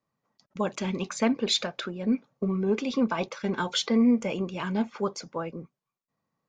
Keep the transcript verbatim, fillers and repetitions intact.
wollte ein Exempel statuieren, um möglichen weiteren Aufständen der Indianer vorzubeugen.